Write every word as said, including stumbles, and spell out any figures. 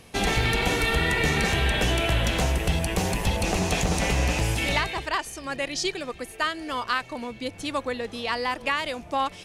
Frassomo del Riciclo quest'anno ha come obiettivo quello di allargare un po'